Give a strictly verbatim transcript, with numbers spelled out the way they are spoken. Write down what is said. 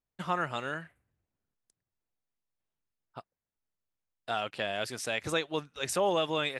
Hunter x Hunter. Uh, Okay, I was gonna say because like well like solo leveling